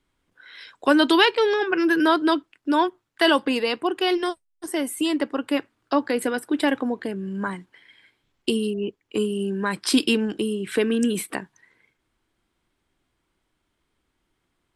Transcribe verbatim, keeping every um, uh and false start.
Cuando tú ves que un hombre no, no, no te lo pide, es porque él no se siente, porque, ok, se va a escuchar como que mal y, y, machi, y, y feminista.